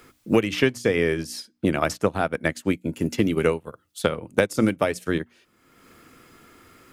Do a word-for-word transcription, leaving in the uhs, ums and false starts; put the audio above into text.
What he should say is, you know, I still have it next week and continue it over. So that's some advice for you.